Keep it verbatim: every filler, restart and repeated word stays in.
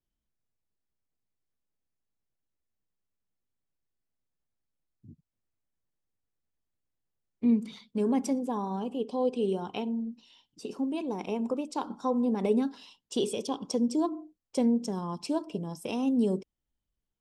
Ừ, nếu mà chân giò ấy thì thôi thì ờ, em chị không biết là em có biết chọn không, nhưng mà đây nhá, chị sẽ chọn chân trước. Chân giò trước thì nó sẽ nhiều